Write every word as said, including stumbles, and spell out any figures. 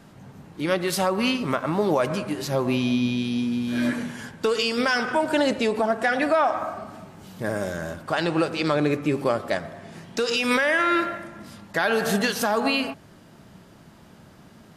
Imam sujud sahwi, makmum wajib sujud sahwi. Tu imam pun kena reti hukum hakam juga. Ha, kau anda pula tu imam kena reti hukum hakam. Tu imam kalau sujud sahwi